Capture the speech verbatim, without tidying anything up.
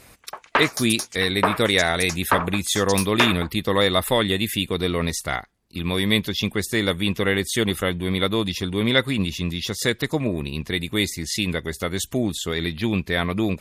E qui eh, l'editoriale di Fabrizio Rondolino, il titolo è La foglia di fico dell'onestà. Il Movimento cinque Stelle ha vinto le elezioni fra il duemiladodici e il duemilaquindici in diciassette comuni, in tre di questi il sindaco è stato espulso e le giunte hanno dunque